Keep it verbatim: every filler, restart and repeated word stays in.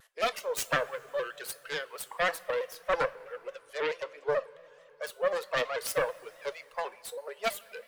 The actual spot where the motor disappeared was crossed by its fellow owner with a very heavy load, as well as by myself with heavy ponies only yesterday.